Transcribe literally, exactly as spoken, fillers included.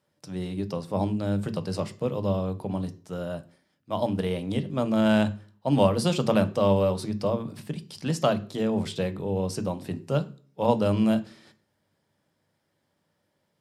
vi gutta, for han flyttet til Sarpsborg, og da kom han litt med andre gjenger, men han var det største talentet av oss gutta, fryktelig sterk oversteg og Zidane-finte, og hadde en